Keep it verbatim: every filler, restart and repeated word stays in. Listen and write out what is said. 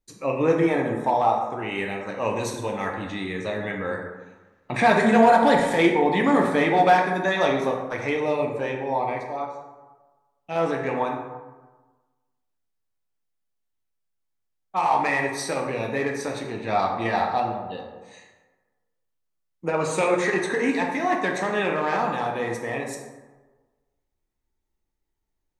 Oblivion and Fallout three, and I was like, oh, this is what an R P G is. I remember. I'm trying to think. You know what? I played Fable. Do you remember Fable back in the day? Like it was like Halo and Fable on Xbox. That was a good one. Oh man, it's so good. They did such a good job. Yeah, I loved it. That was so true. It's great. I feel like they're turning it around nowadays, man. It's